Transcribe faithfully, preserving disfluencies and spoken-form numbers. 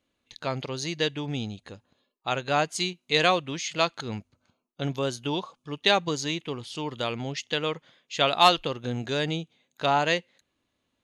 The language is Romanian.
ca într-o zi de duminică. Argații erau duși la câmp. În văzduh plutea băzâitul surd al muștelor și al altor gângănii care,